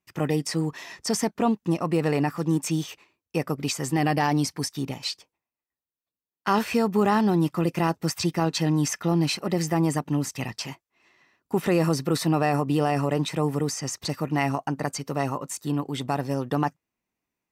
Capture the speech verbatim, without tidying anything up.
prodejců, co se promptně objevili na chodnících, jako když se z nenadání spustí déšť. Alfio Burano několikrát postříkal čelní sklo, než odevzdaně zapnul stěrače. Kufr jeho z brusunového bílého Range Roveru se z přechodného antracitového odstínu už barvil doma